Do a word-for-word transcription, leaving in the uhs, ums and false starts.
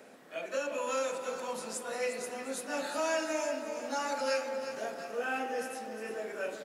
Когда бываю в таком состоянии, становлюсь нахальным, наглым, до крайности или так дальше.